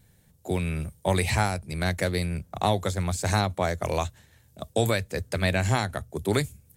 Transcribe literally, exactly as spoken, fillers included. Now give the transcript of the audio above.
kun oli häät, niin mä kävin aukaisemassa hääpaikalla ovet, että meidän hääkakku tuli.